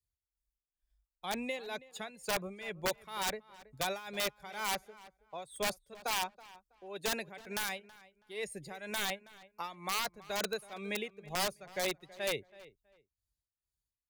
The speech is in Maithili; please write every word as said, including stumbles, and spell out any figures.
अन्य लक्षण सब में बोखार, गला में खराश, अस्वस्थता, ओजन घटनाइ, केश झड़नाइ आ माथ दर्द सम्मिलित भऽ सकैत छै।